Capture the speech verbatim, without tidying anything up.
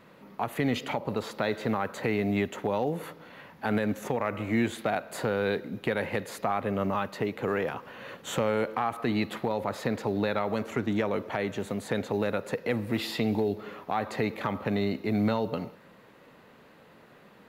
I finished top of the state in I T in year twelve, and then thought I'd use that to get a head start in an I T career. So after year twelve, I sent a letter, I went through the yellow pages and sent a letter to every single I T company in Melbourne.